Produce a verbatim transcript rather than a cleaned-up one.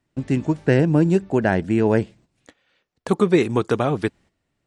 Tin quốc tế mới nhất của đài vê o a. Thưa quý vị, một tờ báo ở Việt